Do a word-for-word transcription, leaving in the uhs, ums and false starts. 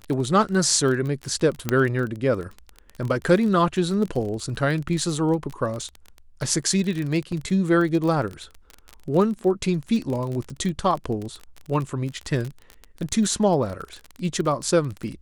It was not necessary to make the steps very near together, and by cutting notches in the poles and tying pieces of rope across, I succeeded in making two very good ladders, one fourteen feet long with the two top poles, one from each tent, and two small ladders, each about seven feet.